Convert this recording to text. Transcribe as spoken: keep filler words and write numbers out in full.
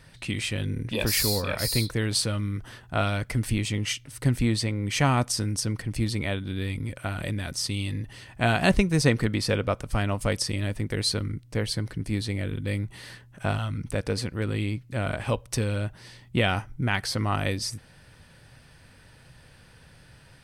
execution yes, for sure. Yes. I think there's some uh, confusing, sh- confusing shots and some confusing editing uh, in that scene. Uh, I think the same could be said about the final fight scene. I think there's some there's some confusing editing um, that doesn't really uh, help to, yeah, maximize